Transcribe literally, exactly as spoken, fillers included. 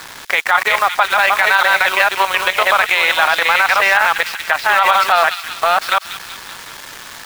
que cambia una falta de canales en el último minuto para que la alemana sea casi una avanzada.